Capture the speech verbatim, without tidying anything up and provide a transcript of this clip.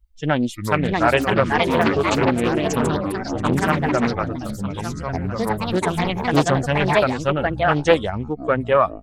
지난 이십삼 일 나레나가 정상회담을 가졌습니다. 그 정상회담에서는 현재 양국 관계와